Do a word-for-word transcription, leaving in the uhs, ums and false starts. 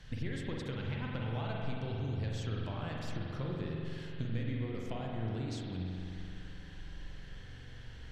Here's what's going to happen. A lot of people who have survived through COVID, who maybe wrote a five-year lease when